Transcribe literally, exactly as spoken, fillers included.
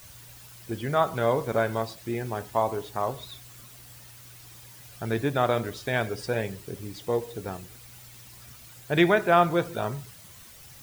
Did you not know that I must be in my Father's house?" And they did not understand the saying that he spoke to them. And he went down with them,